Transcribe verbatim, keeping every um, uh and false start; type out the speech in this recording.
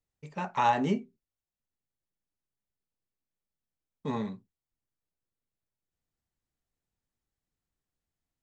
그러니까 아니, 응,